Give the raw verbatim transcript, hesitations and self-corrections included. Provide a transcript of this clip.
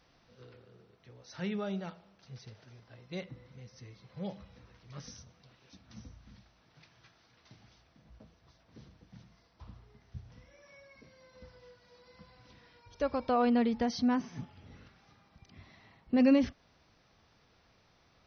今日は幸いな人生という題でメッセージをいただきます。お願いいたします。一言お祈りいたします。恵み